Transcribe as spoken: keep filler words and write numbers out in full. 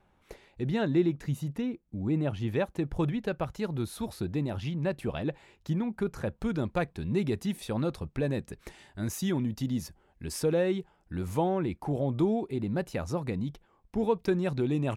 Eh bien, l'électricité ou énergie verte est produite à partir de sources d'énergie naturelles qui n'ont que très peu d'impact négatif sur notre planète. Ainsi, on utilise le soleil, le vent, les courants d'eau et les matières organiques pour obtenir de l'énergie